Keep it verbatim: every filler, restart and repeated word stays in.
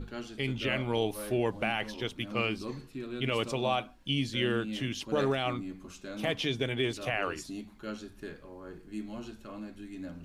in general for backs, just because, you know, it's a lot easier to spread around catches than it is carries.